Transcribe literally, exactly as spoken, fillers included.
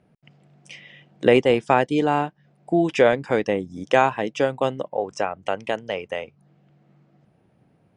你哋快啲啦!姑丈佢哋而家喺將軍澳站等緊你哋